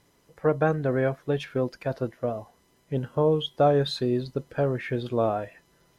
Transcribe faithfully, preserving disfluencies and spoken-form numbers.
Prebendary of Lichfield Cathedral, in whose diocese the parishes lie.